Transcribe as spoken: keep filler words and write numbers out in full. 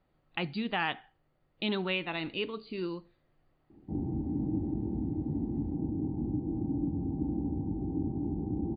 I do that in a way that I'm able to